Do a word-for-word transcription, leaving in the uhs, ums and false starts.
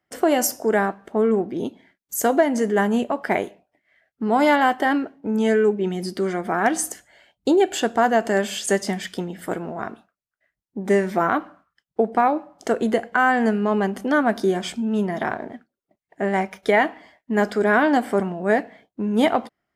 Twoja skóra polubi, co będzie dla niej ok. Moja latem nie lubi mieć dużo warstw i nie przepada też za ciężkimi formułami. dwa. Upał to idealny moment na makijaż mineralny. Lekkie, naturalne formuły nie